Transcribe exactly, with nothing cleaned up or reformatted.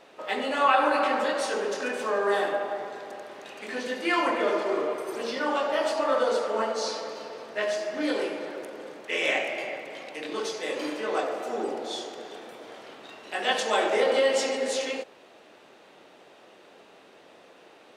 And you know, I would have convinced them it's good for Iran. Because the deal would go through. Because you know what? That's one of those points that's really bad. It looks bad. We feel like fools. And that's why they're dancing in the street.